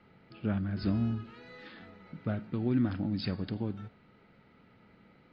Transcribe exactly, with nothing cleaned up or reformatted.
رمضان و به قول محمود جواد آقا